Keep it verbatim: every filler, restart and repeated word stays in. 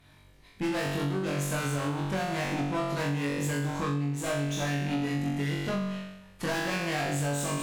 Bila je to duga staza lutanja i potrage za duhovnim zavičajem i identitetom, traganja za